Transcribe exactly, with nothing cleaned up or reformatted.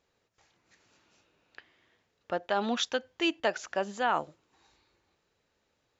потому что ты так сказал